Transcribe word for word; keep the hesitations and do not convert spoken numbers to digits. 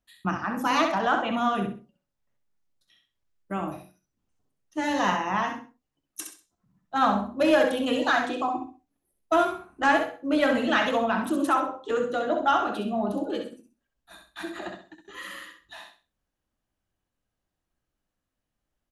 mà ảnh phá cả lớp em ơi. Rồi thế là ờ, bây giờ chị nghĩ lại chị còn ờ, đấy bây giờ nghĩ lại chị còn lạnh xương sống từ, từ lúc đó mà chị ngồi thuốc thì